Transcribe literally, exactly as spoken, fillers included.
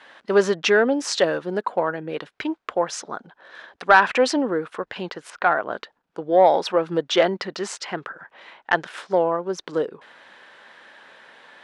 There was a German stove in the corner made of pink porcelain. The rafters and roof were painted scarlet. The walls were of magenta distemper, and the floor was blue.